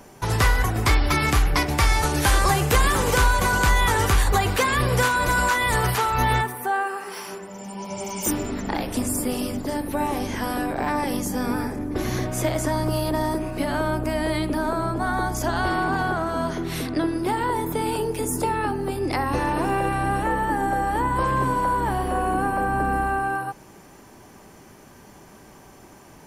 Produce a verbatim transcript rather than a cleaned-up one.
세상이란 벽을 넘어서 No, nothing can stop me now.